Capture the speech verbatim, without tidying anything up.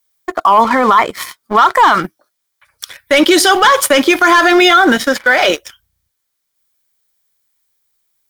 all her life. Welcome. Thank you so much. Thank you for having me on. This is great.